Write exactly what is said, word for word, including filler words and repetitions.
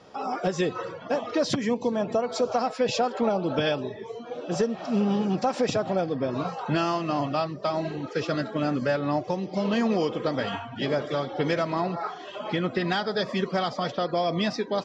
Ah, quer dizer, é porque surgiu um comentário que o senhor estava fechado com o Leandro Belo. Quer dizer, não está fechado com o Leandro Belo, né? Não, não, não está um fechamento com o Leandro Belo, não, como com nenhum outro também. Diga de primeira mão que não tem nada definido com relação ao estadual, a minha situação.